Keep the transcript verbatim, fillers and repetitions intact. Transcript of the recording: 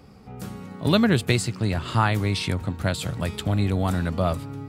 A limiter is basically a high ratio compressor, like twenty to one and above.